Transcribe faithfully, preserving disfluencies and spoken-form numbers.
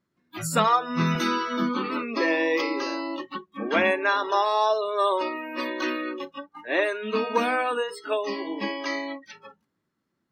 Someday, when I'm all alone and the world is cold,